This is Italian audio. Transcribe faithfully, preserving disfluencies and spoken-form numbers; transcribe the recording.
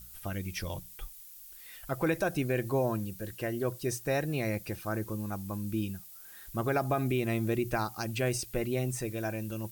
fare diciotto. A quell'età ti vergogni perché agli occhi esterni hai a che fare con una bambina, ma quella bambina in verità ha già esperienze che la rendono